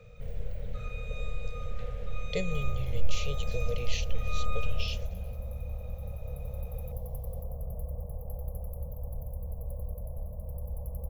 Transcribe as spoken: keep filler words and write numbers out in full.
Ты мне не лечить, говоришь, что я спрашиваю.